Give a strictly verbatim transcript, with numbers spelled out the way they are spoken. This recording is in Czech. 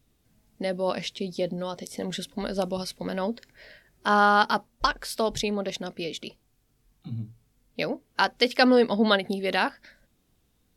nebo ještě jedno, a teď si nemůžu vzpome- za boha vzpomenout. A, a pak z toho přímo jdeš na PhD. Mm-hmm. Jo? A teďka mluvím o humanitních vědách.